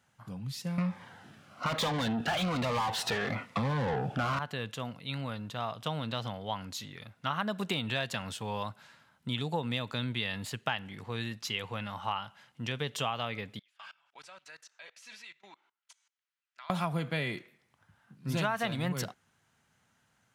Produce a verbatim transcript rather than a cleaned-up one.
龙虾，它中文它英文叫 lobster 哦，然后它的中英文叫中文叫什么忘记了。然后他那部电影就在讲说，你如果没有跟别人是伴侣或者是结婚的话，你就会被抓到一个地方。我知道你在哎，是不是一部？然后他会被，你觉得他在里面找？